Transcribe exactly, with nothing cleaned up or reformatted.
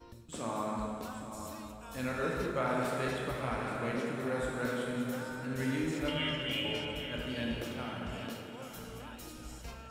song, and our earthly body stays behind, waiting for the resurrection and reunion of the people at the end of time.